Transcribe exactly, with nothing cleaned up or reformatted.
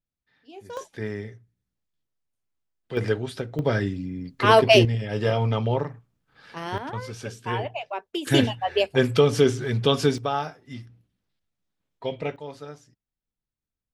¿Y eso? Este, pues le gusta Cuba y creo Ah, que ok. tiene allá un amor. Ah, Entonces, qué padre, este, guapísimas las viejas. entonces, entonces va y compra cosas